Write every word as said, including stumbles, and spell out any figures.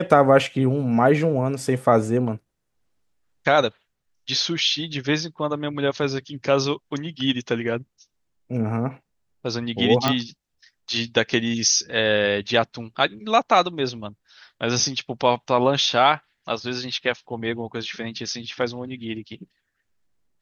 Eu tava, acho que um, mais de um ano sem fazer, mano. Cara, de sushi, de vez em quando a minha mulher faz aqui em casa onigiri, tá ligado? Aham. Faz onigiri Porra. de, de daqueles é, de atum, ah, enlatado mesmo, mano. Mas assim, tipo, pra, pra lanchar, às vezes a gente quer comer alguma coisa diferente, assim, a gente faz um onigiri aqui.